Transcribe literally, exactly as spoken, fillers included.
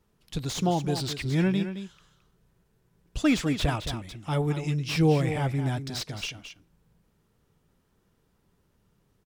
to the small, small business, business community, community, please reach, please out, reach out to me. I would, I would enjoy, enjoy having that discussion. discussion.